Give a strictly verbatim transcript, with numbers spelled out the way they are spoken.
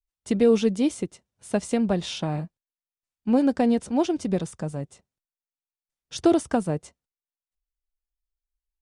Тебе уже десять, совсем большая. Мы, наконец, можем тебе рассказать. Что рассказать?